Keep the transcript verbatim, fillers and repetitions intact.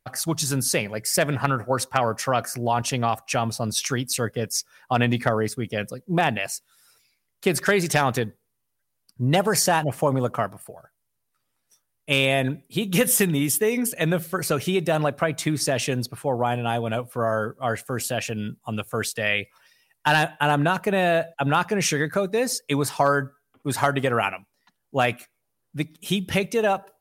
which is insane, like seven hundred horsepower trucks launching off jumps on street circuits on IndyCar race weekends, like madness. Kid's crazy talented, never sat in a Formula car before. And he gets in these things. And the first, so he had done like probably two sessions before Ryan and I went out for our, our first session on the first day. And I, and I'm not going to, I'm not going to sugarcoat this. It was hard. It was hard to get around him. Like the, he picked it up